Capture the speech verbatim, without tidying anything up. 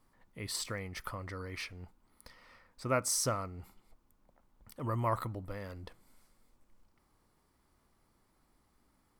a strange conjuration. So that's Sun, a remarkable band.